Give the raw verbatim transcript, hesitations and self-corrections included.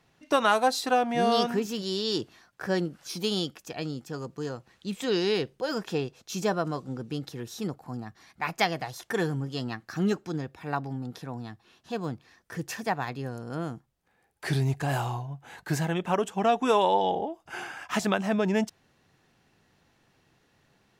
있던 아가씨라면. 니 그 시기 그 주댕이 아니 저거 뭐요 입술 뻘겋게 쥐잡아 먹은 그 맹키를 희놓고 그냥 낯짝에다 희끄러움하게 그냥 강력분을 발라본 맹키로 그냥 해본 그 처자 말이여. 그러니까요. 그 사람이 바로 저라고요. 하지만 할머니는